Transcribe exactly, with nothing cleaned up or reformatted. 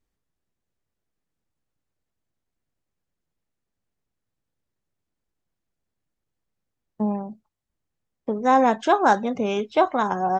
Ừ. Thực ra là trước là như thế, trước là